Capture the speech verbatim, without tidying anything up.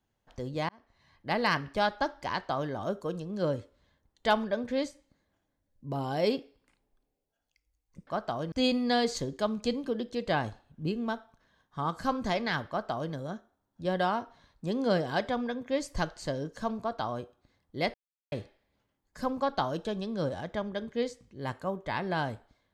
tự giá đã làm cho tất cả tội lỗi của những người trong Đấng Christ, bởi có tội tin nơi sự công chính của Đức Chúa Trời biến mất. Họ không thể nào có tội nữa. Do đó, những người ở trong Đấng Christ thật sự không có tội. Lẽ này, không có tội cho những người ở trong Đấng Christ là câu trả lời